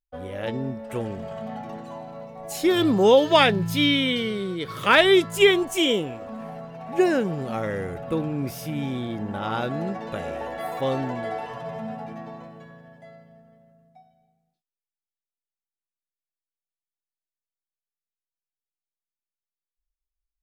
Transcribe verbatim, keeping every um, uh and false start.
严重，千磨万击还坚劲，任尔东西南北风。